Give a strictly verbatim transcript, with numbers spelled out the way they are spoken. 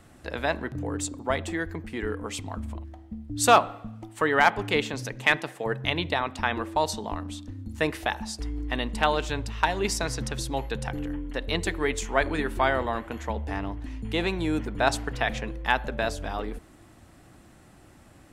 the event reports right to your computer or smartphone. So, for your applications that can't afford any downtime or false alarms, think Fast, an intelligent, highly sensitive smoke detector that integrates right with your fire alarm control panel, giving you the best protection at the best value.